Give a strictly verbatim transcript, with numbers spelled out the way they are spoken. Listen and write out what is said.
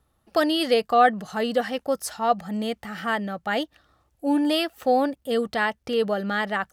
पनि रेकर्ड भइरहेको छ भन्ने थाहा नपाई उनले फोन एउटा टेबलमा राख्छिन्।